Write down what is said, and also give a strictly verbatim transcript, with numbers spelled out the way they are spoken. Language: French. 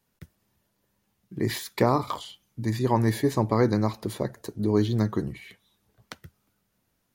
Les Scarres désirent en effet s'emparer d'un artefact d'origine inconnue.